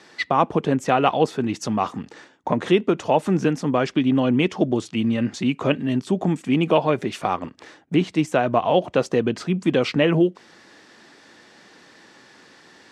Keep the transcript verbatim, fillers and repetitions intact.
Sparpotenziale ausfindig zu machen. Konkret betroffen sind zum Beispiel die neuen Metrobuslinien. Sie könnten in Zukunft weniger häufig fahren. Wichtig sei aber auch, dass der Betrieb wieder schnell hoch